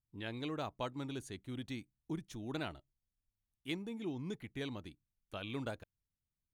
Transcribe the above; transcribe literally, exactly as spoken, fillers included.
ഞങ്ങളുടെ അപ്പാട്ട്മെന്റിലെ സെക്യൂരിറ്റി ഒരു ചൂടനാണ്, എന്തെങ്കിലും ഒന്ന് കിട്ടിയാൽ മതി തല്ലുണ്ടാക്കാൻ.